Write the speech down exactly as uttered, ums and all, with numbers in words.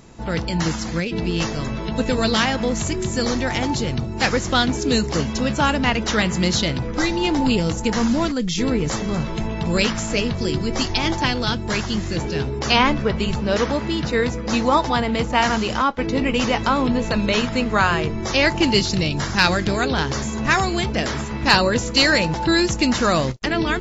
in this great vehicle with a reliable six-cylinder engine that responds smoothly to its automatic transmission. Premium wheels give a more luxurious look. Brake safely with the anti-lock braking system. And with these notable features, you won't want to miss out on the opportunity to own this amazing ride. Air conditioning, power door locks, power windows, power steering, cruise control, and alarm